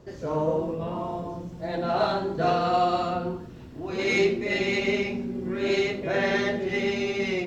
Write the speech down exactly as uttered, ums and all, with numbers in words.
So long and undone, weeping, repenting.